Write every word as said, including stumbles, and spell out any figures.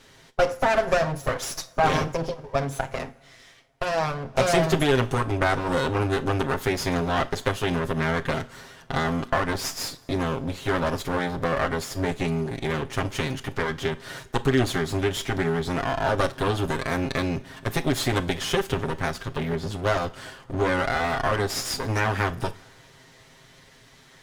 like, thought of them first, rather yeah. than thinking of one second. Um, that seems to be an important battle, one that, one that we're facing a lot, especially in North America. Um, artists, you know, we hear a lot of stories about artists making, you know, chump change compared to the producers and the distributors and all, all that goes with it. And, and I think we've seen a big shift over the past couple of years as well, where uh, artists now have the